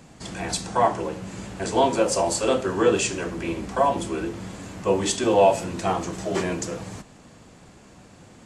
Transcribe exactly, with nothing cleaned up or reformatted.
pass properly. As long as that's all set up, there really should never be any problems with it, but we still oftentimes are pulled into